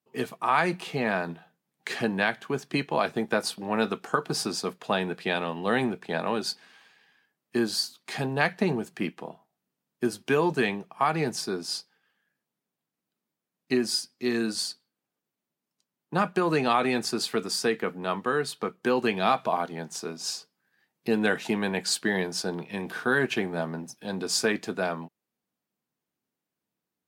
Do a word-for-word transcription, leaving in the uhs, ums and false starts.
if I can connect with people, I think that's one of the purposes of playing the piano and learning the piano is, is connecting with people, is building audiences, is, is not building audiences for the sake of numbers, but building up audiences in their human experience and encouraging them and, and to say to them,